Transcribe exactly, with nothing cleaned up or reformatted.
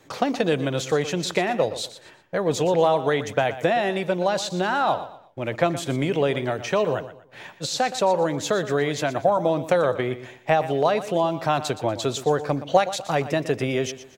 Clinton administration scandals. There was a little outrage back then, even less now, when it comes to mutilating our children. Sex-altering surgeries and hormone therapy have lifelong consequences for complex identity issues.